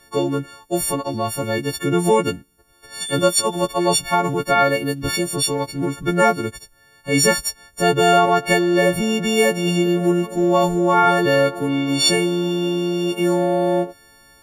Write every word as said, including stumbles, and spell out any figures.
komen of van Allah verwijderd kunnen worden. En dat is ook wat Allah subhanahu wa ta'ala in het begin van Surat al-Mulk benadrukt. Hij zegt: Tabaraka alladhi biyadihi al-mulku wa huwa ala kulli shay'in